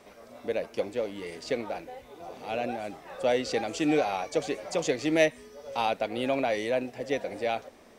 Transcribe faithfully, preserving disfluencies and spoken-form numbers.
要来庆祝伊的圣诞。啊，咱啊，跩善男信女啊，祝祝圣心的啊，逐年拢来咱太子堂遮